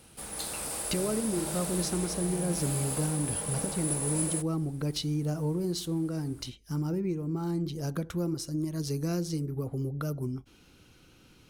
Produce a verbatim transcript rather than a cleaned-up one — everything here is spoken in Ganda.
Tewali muntu akozesa amasannyalaze mu Uganda nga tatenda bulungi bwa muggakiira olw'ensonga nti amabibiro mangi agatuwa amasannyalaze gaazimbibwa ku mugga guno.